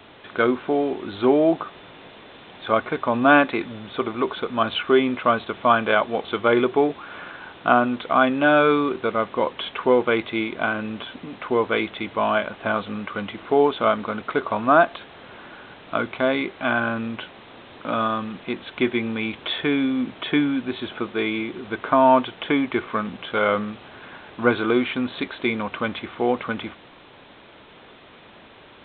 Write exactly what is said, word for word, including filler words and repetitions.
to go for, Zorg. So I click on that, it sort of looks at my screen, tries to find out what's available, and I know that I've got twelve eighty and twelve eighty by one thousand twenty-four, so I'm going to click on that. Okay, and um, it's giving me two, two. This is for the the card, two different um, resolutions, sixteen or twenty-four. twenty-four